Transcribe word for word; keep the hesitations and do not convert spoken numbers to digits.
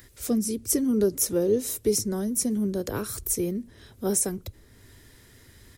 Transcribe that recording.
Von siebzehnhundertzwölf bis neunzehnhundertachtzehn war Sankt